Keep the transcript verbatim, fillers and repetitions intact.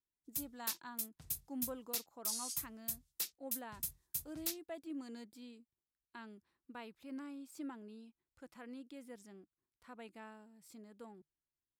जेब्ला आं कुम्भलगढ़ खरंआव थाङो अब्ला ओरैबादि मोनो दि आं बायफ्लेनाय सिमांनि फोथारनि गेजेरजों थाबायगासिनो दं।